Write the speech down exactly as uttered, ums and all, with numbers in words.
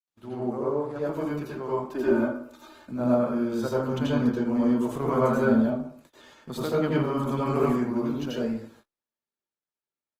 długo. Ja powiem tylko tyle na zakończenie tego mojego wprowadzenia. Ostatnio byłem w Dąbrowie Górniczej